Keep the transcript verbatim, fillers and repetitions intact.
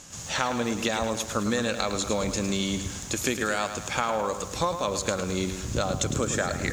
how many gallons per minute I was going to need to figure out the power of the pump I was going to need uh, to push out here.